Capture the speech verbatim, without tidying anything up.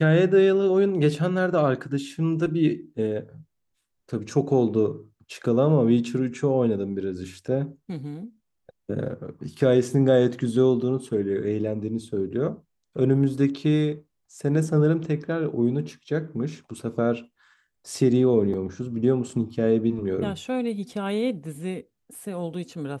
Hikaye dayalı oyun geçenlerde arkadaşımda bir e, tabii çok oldu çıkalı ama Witcher üçü oynadım biraz işte. Hı hı. E, Hikayesinin gayet güzel olduğunu söylüyor, eğlendiğini söylüyor. Önümüzdeki sene sanırım tekrar oyunu çıkacakmış. Bu sefer seri oynuyormuşuz. Biliyor musun hikaye Ya bilmiyorum. şöyle hikaye dizisi olduğu için biraz